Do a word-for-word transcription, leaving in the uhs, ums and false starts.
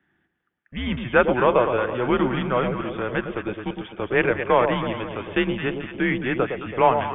Viimsi täduradade ja Võru linna ümbruse metsades tutvustab R M K riigimetsas seni tehtud töid ja edasisi plaane.